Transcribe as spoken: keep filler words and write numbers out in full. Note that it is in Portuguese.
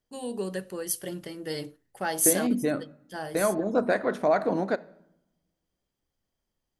Google depois para entender quais são Tem, os tem, tem digitais. alguns até que eu vou te falar que eu nunca